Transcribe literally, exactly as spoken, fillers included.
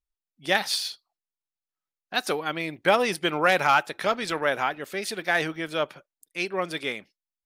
Yes. That's a, I mean, Belly's been red hot. The Cubbies are red hot. You're facing a guy who gives up eight runs a game.